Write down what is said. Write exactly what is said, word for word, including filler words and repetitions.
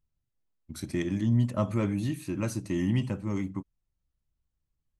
Donc c'était limite un peu abusif. C'est- Là, c'était limite un peu hypocrite.